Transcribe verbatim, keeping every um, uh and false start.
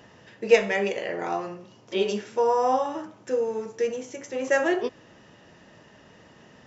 we get married at around twenty four to twenty six twenty seven